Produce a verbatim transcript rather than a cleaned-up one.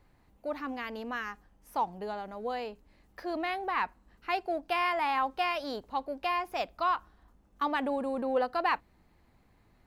กูทำงานนี้มาสองเดือนแล้วนะเว้ยคือแม่งแบบให้กูแก้แล้วแก้อีกพอกูแก้เสร็จก็เอามาดูดูดูแล้วก็แบบ